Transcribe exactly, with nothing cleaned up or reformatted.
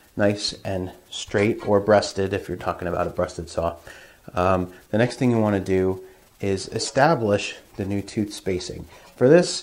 nice and straight, or breasted if you're talking about a breasted saw. Um, the next thing you want to do is establish the new tooth spacing. For this,